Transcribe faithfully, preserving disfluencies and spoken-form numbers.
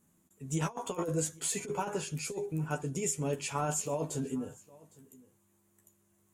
Die Hauptrolle des psychopathischen Schurken hatte diesmal Charles Laughton inne.